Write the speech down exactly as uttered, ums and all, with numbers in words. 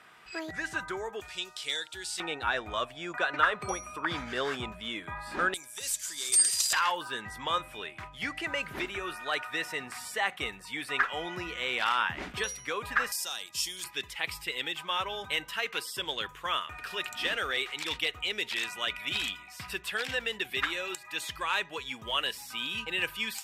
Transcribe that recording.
This adorable pink character singing I Love You got nine point three million views, earning this creator thousands monthly. You can make videos like this in seconds using only A I. Just go to this site, choose the text-to-image model, and type a similar prompt. Click generate and you'll get images like these. To turn them into videos, describe what you want to see, and in a few